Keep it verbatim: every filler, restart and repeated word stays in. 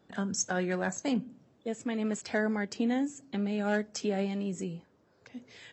Um, spell your last name. Yes, my name is Tara Martinez, M A R T I N E Z. Okay.